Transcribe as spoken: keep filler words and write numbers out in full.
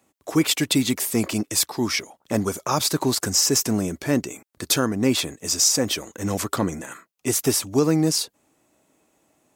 Quick strategic thinking is crucial, and with obstacles consistently impending, determination is essential in overcoming them. It's this willingness